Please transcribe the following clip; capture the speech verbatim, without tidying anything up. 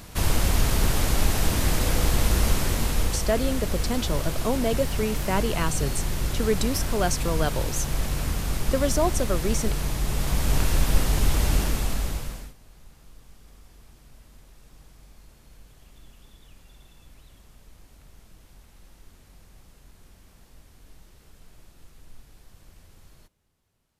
Studying the potential of omega three fatty acids to reduce cholesterol levels. The results of a recent